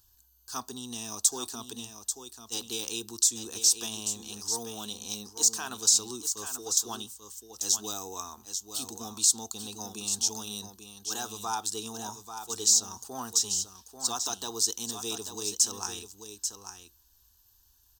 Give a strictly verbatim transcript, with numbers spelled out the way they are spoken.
company now, a toy company, now, a toy company that they're able to expand able to and grow on it, and, and it's kind of a salute for four twenty as well. Um, as well, people gonna be smoking, they're gonna be enjoying whatever vibes they on for this um, quarantine. So I thought that was an innovative way to like